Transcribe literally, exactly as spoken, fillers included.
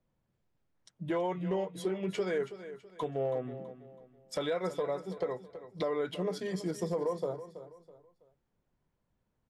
Yo no soy mucho de como salir a restaurantes, pero la verdad, aún así sí está sabrosa.